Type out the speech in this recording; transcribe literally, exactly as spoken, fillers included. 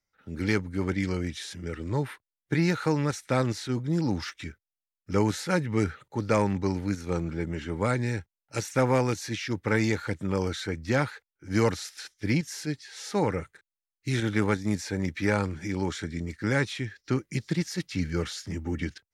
Глеб Гаврилович Смирнов приехал на станцию Гнилушки. До усадьбы, куда он был вызван для межевания, оставалось еще проехать на лошадях верст тридцать-сорок. Ежели возница не пьян и лошади не клячи, то и тридцати верст не будет.